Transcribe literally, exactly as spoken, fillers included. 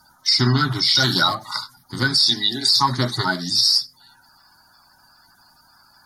Chemin de Chaillard, vingt-six mille cent quatre-vingt-dix